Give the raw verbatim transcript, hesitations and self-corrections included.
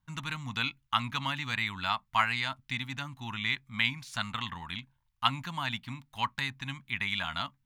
തിരുവനന്തപുരം മുതൽ അങ്കമാലി വരെയുള്ള പഴയ തിരുവിതാംകൂറിലെ മെയിൻ സെൻട്രൽ റോഡിൽ അങ്കമാലിക്കും കോട്ടയത്തിനും ഇടയിലാണ്